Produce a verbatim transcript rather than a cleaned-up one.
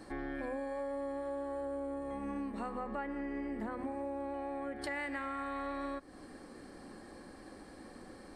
ॐ भवबन्धमोचना।